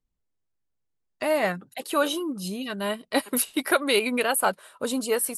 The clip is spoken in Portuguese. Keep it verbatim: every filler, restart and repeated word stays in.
É, é que hoje em dia, né, fica meio engraçado. Hoje em dia, assim,